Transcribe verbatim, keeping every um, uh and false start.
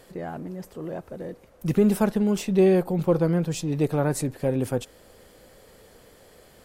a ministrului apărării. Depinde foarte mult și de comportamentul și de declarațiile pe care le faci.